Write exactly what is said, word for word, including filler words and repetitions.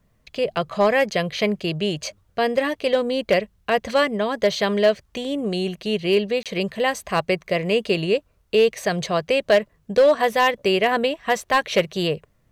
के अखौरा जंक्शन के बीच पंद्रह किलोमीटर अथवा नौ दशमलव तीन मील की रेलवे श्रृंखला स्थापित करने के लिए एक समझौते पर दो हजार तेरह में हस्ताक्षर किए।